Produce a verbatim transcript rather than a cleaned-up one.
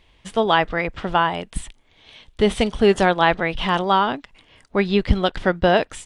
the library provides. This includes our library catalog, where you can look for books